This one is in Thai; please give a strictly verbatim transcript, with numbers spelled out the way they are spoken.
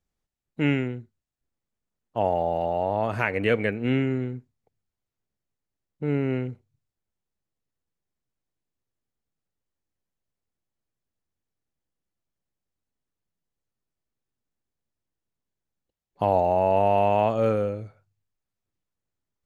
อืมอ๋อห่างกันเยอะเหมือนกันอืมอืมอ๋อเออ